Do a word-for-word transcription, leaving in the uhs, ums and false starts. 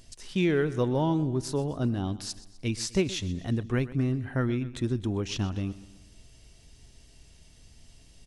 Here, the long whistle announced a station, and the brakeman hurried to the door shouting,